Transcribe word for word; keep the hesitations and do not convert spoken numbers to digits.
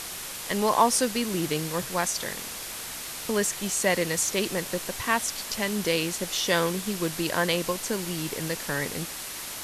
and will also be leaving Northwestern. Polisky said in a statement that the past ten days have shown he would be unable to lead in the current